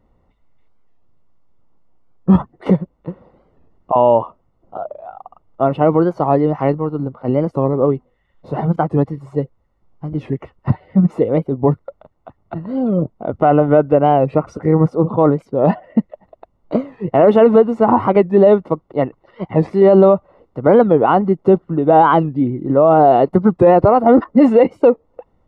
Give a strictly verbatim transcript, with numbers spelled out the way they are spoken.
اه. انا مش عارف برضه الصراحه، دي من الحاجات برضه اللي مخليني استغرب قوي. السلحفاه بتاعتي ماتت ازاي؟ ما عنديش فكره. بس هي ماتت برضه. فعلا بجد انا شخص غير مسؤول خالص ف... يعني انا مش عارف بجد الصراحه الحاجات دي اللي هي بتفك... يعني حاسس لي اللي هو، طب انا لما يبقى عندي الطفل بقى عندي اللي هو الطفل بتاعي، طلعت عامل ازاي؟